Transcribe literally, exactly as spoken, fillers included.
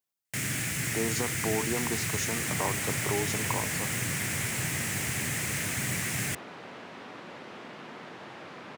There's a podium discussion about the pros and cons of